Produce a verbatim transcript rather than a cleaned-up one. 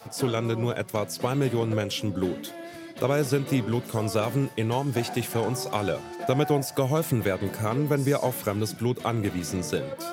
Hierzulande nur etwa zwei Millionen Menschen Blut. Dabei sind die Blutkonserven enorm wichtig für uns alle, damit uns geholfen werden kann, wenn wir auf fremdes Blut angewiesen sind.